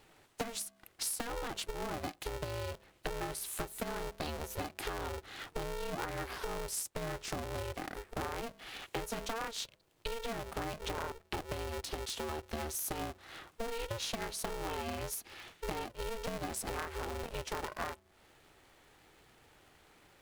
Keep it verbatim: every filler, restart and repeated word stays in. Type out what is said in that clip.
there's so much more that can be the most fulfilling things that come when you are your own spiritual leader, right? And so Josh, you do a great job at being intentional at this, so we need to share some ways that you do this in our home, that you try to act